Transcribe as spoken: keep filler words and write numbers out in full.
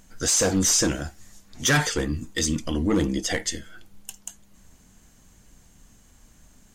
The Seventh Sinner, Jacqueline is an unwilling detective.